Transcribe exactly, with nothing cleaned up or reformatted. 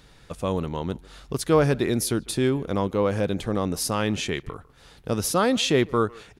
F O in a moment. Let's go ahead to Insert two, and I'll go ahead and turn on the Sign Shaper. Now the Sign Shaper